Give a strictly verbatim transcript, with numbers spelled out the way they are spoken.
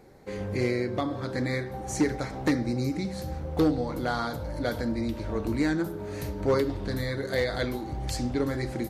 Eh, vamos a tener ciertas tendinitis, como la, la tendinitis rotuliana. Podemos tener eh, algo, síndrome de